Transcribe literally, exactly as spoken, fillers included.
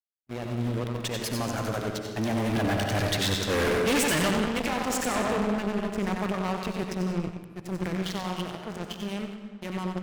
Ja neviem, či ja by som mal zhadovať, a ja neviem na gitare, čiže to je... Jasné, no nejaká otázka o tom, že napadla na oči, keď som, keď som premýšľala, že ako začnem. Ja mám